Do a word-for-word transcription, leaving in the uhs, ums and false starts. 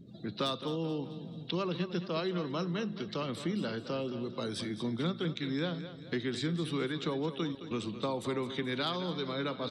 Estaba todo, toda la gente estaba ahí normalmente, estaba en fila, estaba me parece, con gran tranquilidad, ejerciendo su derecho a voto y los resultados fueron generados de manera pacífica.